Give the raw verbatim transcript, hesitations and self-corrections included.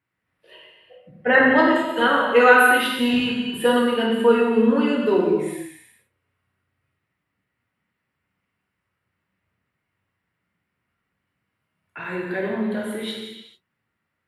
Premonição, eu assisti, se eu não me engano, foi o um e o dois. Ai, eu quero muito assistir.